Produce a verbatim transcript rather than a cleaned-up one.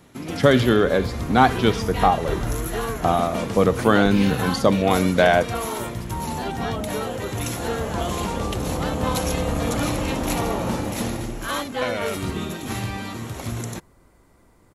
Treasure as not just a colleague, uh, but a friend and someone that